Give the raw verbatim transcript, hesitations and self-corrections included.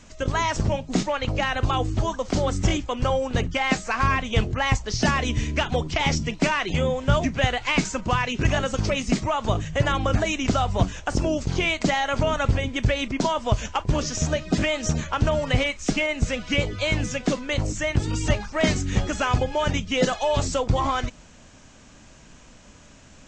The last punk who fronted got a mouth full of false teeth. I'm known to gas a hottie and blast a shotty. Got more cash than Gotti. You don't know? You better ask somebody. Big Gunna's a crazy brother, and I'm a lady lover. A smooth kid that'll run up in your baby mother. I push a slick Benz. I'm known to hit skins and get ins and commit sins with sick friends. Cause I'm a money getter, also a honey.